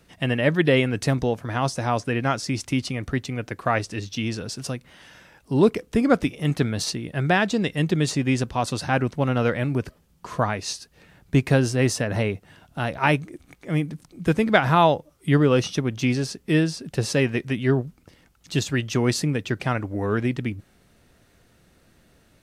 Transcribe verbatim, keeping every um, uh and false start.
And then every day in the temple, from house to house, they did not cease teaching and preaching that the Christ is Jesus. It's like, look, think about the intimacy. Imagine the intimacy these apostles had with one another and with Christ, because they said, hey, I, I, I mean, to think about how your relationship with Jesus is, to say that, that you're just rejoicing that you're counted worthy to be